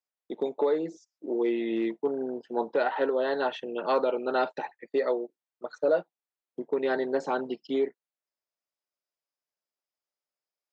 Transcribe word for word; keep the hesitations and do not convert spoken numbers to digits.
يكون كويس ويكون في منطقة حلوة يعني عشان أقدر إن أنا أفتح كافيه أو مغسلة، يكون يعني الناس عندي كتير.